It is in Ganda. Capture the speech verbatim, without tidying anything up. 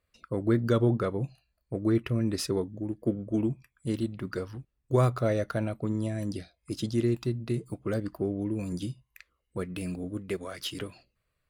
ogw'eggabogabo ogwetondese waggulu ku ggulu eriddugavu gwakaayakana ku nnyanja ekigireetedde okulabika obulungi wadde ng'obudde bwa kiro.